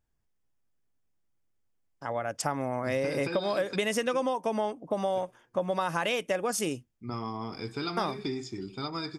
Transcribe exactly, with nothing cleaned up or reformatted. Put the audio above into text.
Ahora, chamo, Esta, eh, es esta es como, la, eh, esta- viene siendo como, como, como, como Majarete, algo así. no, esta es la más No. difícil. Esta es la más difícil.